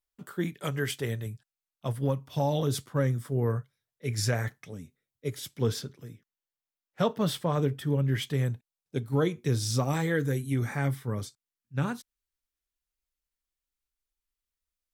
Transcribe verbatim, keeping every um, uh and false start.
concrete understanding of what Paul is praying for exactly, explicitly. Help us, Father, to understand the great desire that you have for us, not